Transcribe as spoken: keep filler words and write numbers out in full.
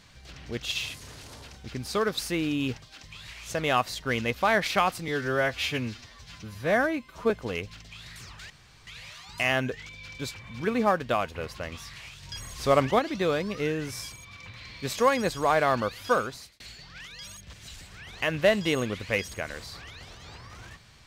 which we can sort of see semi-off screen. They fire shots in your direction very quickly, and just really hard to dodge those things. So what I'm going to be doing is destroying this ride armor first, and then dealing with the paste gunners.